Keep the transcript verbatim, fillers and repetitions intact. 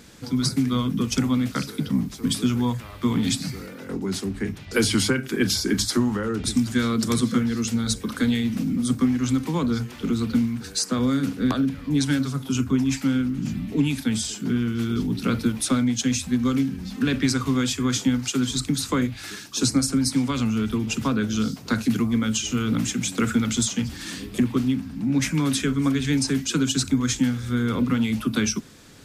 Ten występ do, do czerwonej kartki, to myślę, że było, było nieźle. Są dwie, dwa zupełnie różne spotkania i zupełnie różne powody, które za tym stały, ale nie zmienia to faktu, że powinniśmy uniknąć y, utraty co najmniej części tych goli. Lepiej zachowywać się właśnie przede wszystkim w swojej szesnastce, więc nie uważam, że to był przypadek, że taki drugi mecz nam się przytrafił na przestrzeni kilku dni. Musimy od siebie wymagać więcej, przede wszystkim właśnie w obronie i tutaj szukać.